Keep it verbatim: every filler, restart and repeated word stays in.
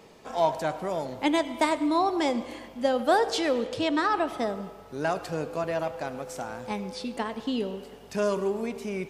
ออกจากพระองค์ And at that moment the virtue came out of him แล้วเธอก็ได้รับการรักษา And she got healed เธอรู้วิธี